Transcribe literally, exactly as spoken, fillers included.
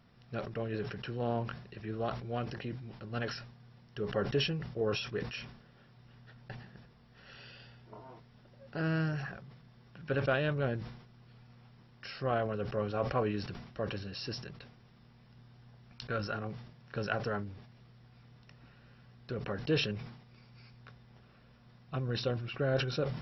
No, don't use it for too long. If you want to keep Linux, do a partition or switch. Uh, but if I am going to try one of the pros, I'll probably use the partition assistant, because I don't. Because after I'm doing partition, I'm restarting from scratch. Except